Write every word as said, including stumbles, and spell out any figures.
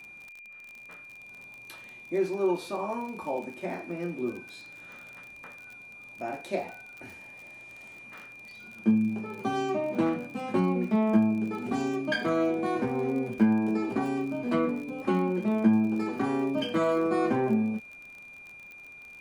Here's a little song called The Catman Blues, about a cat.